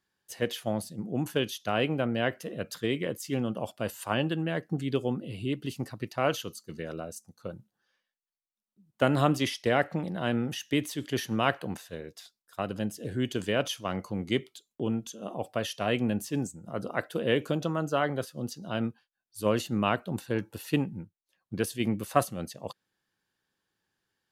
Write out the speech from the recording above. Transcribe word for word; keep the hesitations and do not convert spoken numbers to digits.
Hedgefonds im Umfeld steigender Märkte Erträge erzielen und auch bei fallenden Märkten wiederum erheblichen Kapitalschutz gewährleisten können. Dann haben sie Stärken in einem spätzyklischen Marktumfeld, gerade wenn es erhöhte Wertschwankungen gibt und auch bei steigenden Zinsen. Also aktuell könnte man sagen, dass wir uns in einem solchen Marktumfeld befinden. Und deswegen befassen wir uns ja auch